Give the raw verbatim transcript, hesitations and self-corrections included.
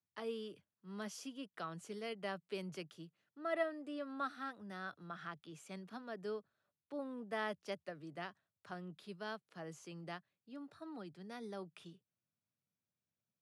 ꯑꯩ ꯃꯁꯤꯒꯤ ꯀꯥꯎꯟꯁꯦꯂꯔꯗ ꯄꯦꯟꯖꯈꯤ ꯃꯔꯝꯗꯤ ꯃꯍꯥꯛꯅ ꯃꯍꯥꯛꯀꯤ ꯁꯦꯟꯐꯝ ꯑꯗꯨ ꯄꯨꯡꯗ ꯆꯠꯇꯕꯤꯗ ꯐꯪꯈꯤꯕ ꯐꯜꯁꯤꯡꯗ ꯌꯨꯝꯐꯝ ꯑꯣꯏꯗꯨꯅ ꯂꯧꯈꯤ꯫